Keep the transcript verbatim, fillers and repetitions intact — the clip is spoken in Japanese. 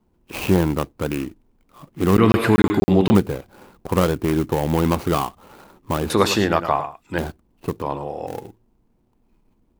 支援だったり、いろいろな協力を求めて来られているとは思いますが、まあ忙しい中、ね、ちょっとあの、